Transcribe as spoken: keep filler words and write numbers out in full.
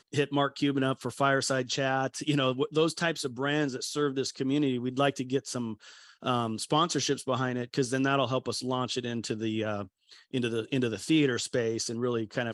hit Mark Cuban up for Fireside Chat, you know, w- those types of brands that serve this community. We'd like to get some um, sponsorships behind it, because then that'll help us launch it into the uh, into the into the theater space and really kind of